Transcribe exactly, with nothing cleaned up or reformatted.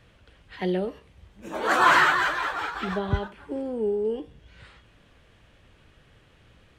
Hello Babu.